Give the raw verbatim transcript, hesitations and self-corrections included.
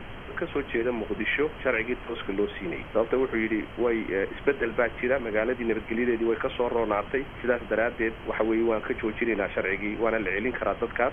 kasoo jeeda Muqdisho sharcigii tooska loo siinay sababta wuxuu yiri way isbedel baa jira magaaladii nabadgelyadii way ka soo roonaatay sidaas daraadeed waxa weey waan ka joojinaynaa sharcigii waana la celin karaa dadkaas